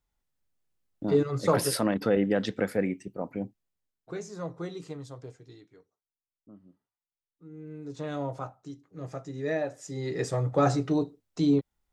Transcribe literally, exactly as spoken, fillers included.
Ah, e non so e questi per... sono i tuoi viaggi preferiti proprio? Questi sono quelli che mi sono piaciuti di più. Mm-hmm. Mm, ce ne ho fatti, ne ho fatti diversi e sono quasi tutti